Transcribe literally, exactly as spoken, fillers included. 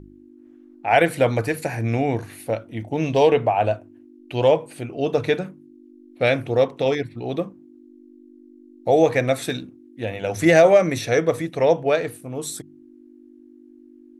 عارف لما تفتح النور فيكون ضارب على تراب في الأوضة كده، فاهم؟ تراب طاير في الأوضة. هو كان نفس ال... يعني لو في هوا مش هيبقى في تراب واقف في نص.